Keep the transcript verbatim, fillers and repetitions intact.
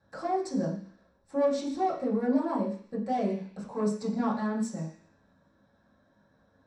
called to them, for she thought they were alive, but they, of course, did not answer.